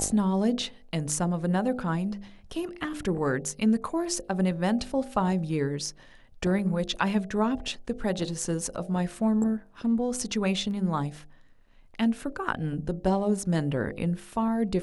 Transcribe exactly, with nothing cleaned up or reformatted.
Pat's knowledge, and some of another kind, came afterwards in the course of an eventful five years, during which I have dropped the prejudices of my former humble situation in life, and forgotten the bellows mender in far different